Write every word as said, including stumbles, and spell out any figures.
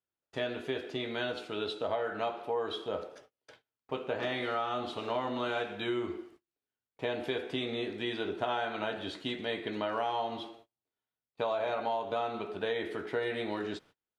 ten to fifteen minutes for this to harden up for us to put the hanger on. So normally I'd do ten, fifteen of these at a time, and I'd just keep making my rounds till I had them all done. But today for training, we're just